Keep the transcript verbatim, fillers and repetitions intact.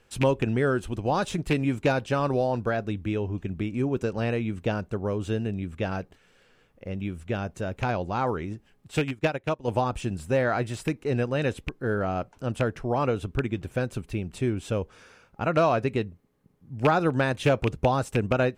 smoke and mirrors. With Washington, you've got John Wall and Bradley Beal who can beat you. With Atlanta, you've got DeRozan and you've got and you've got uh, Kyle Lowry. So you've got a couple of options there. I just think in Atlanta, or uh, I'm sorry, Toronto's a pretty good defensive team too. So I don't know. I think it'd rather match up with Boston, but I,